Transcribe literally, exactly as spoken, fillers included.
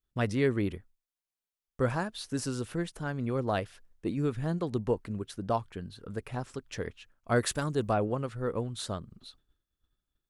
My dear reader, perhaps this is the first time in your life that you have handled a book in which the doctrines of the Catholic Church are expounded by one of her own sons.